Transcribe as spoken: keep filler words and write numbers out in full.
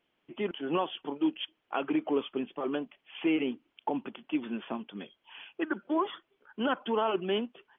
os nossos produtos agrícolas, principalmente, serem competitivos em São Tomé. E depois, naturalmente,